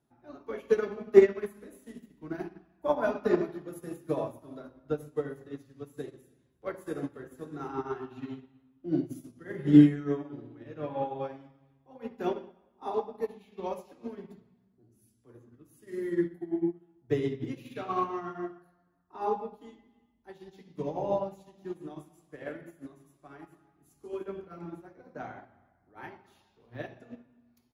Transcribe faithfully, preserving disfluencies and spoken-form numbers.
ela pode ter algum tema específico, né? Qual é o tema que vocês gostam da, das birthdays de vocês? Pode ser um personagem, um superhero, um herói, ou então algo que a gente gosta muito. Por exemplo, circo, baby shark, algo que a gente goste, que os nossos parents, nossos pais escolham para nos agradar. Right? Correto?